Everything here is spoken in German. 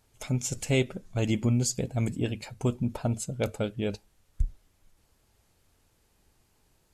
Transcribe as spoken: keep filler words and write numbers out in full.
Panzertape, weil die Bundeswehr damit ihre kaputten Panzer repariert.